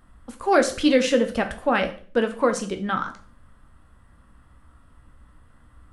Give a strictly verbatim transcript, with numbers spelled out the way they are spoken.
Of course, Peter should have kept quiet, but of course he did not.